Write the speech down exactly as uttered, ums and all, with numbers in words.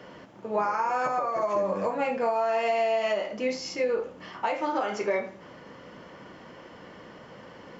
Wow. Oh my god. Do you so... Are you following her on Instagram?